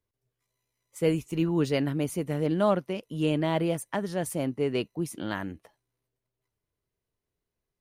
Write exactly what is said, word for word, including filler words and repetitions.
Se distribuye en las mesetas del norte y en áreas adyacentes de Queensland.